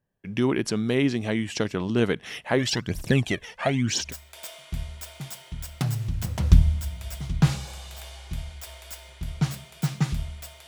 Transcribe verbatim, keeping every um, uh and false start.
do it, it's amazing how you start to live it, how you start to think it, how you start.